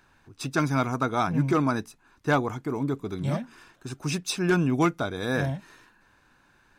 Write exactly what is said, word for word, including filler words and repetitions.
직장 생활을 하다가 음. 육 개월 만에 대학으로 학교를 옮겼거든요. 예? 그래서 구십칠 년 유월 달에 예.